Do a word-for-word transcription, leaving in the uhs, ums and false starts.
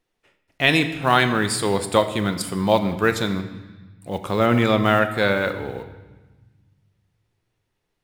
Any primary source documents from modern Britain or colonial America or